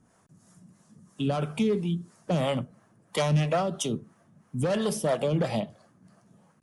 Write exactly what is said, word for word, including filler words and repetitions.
ਲੜਕੇ ਦੀ ਭੈਣ ਕੈਨੇਡਾ ਚ ਵੈਲ ਸੈਟਲਡ ਹੈ